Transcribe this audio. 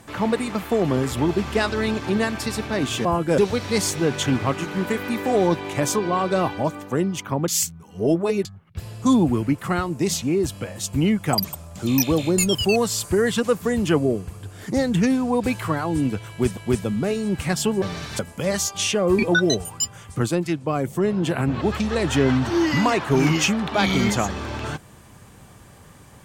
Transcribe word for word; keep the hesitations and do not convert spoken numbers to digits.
Comedy performers will be gathering in anticipation Lager to witness the two hundred fifty-fourth Kessel Lager Hot Fringe Comedy. Or wait, who will be crowned this year's best newcomer? Who will win the fourth Spirit of the Fringe Award? And who will be crowned with, with the main Kessel Lager Best Show Award? Presented by Fringe and Wookiee legend Michael Chew McIntyre.